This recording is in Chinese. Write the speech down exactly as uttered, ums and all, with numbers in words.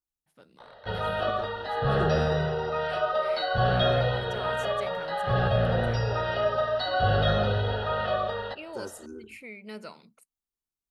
粉吗？叫他吃健康餐，因为我是去那种